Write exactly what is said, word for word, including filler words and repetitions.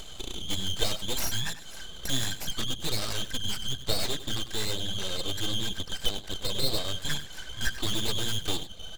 denunciato da S I, che ci permetterà anche di sfruttare quello che è un ragionamento che stiamo portando avanti di collegamento